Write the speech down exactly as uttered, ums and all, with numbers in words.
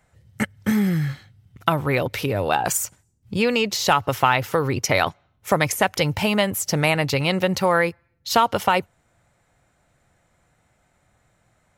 A real P O S. You need Shopify for retail. From accepting payments to managing inventory, Shopify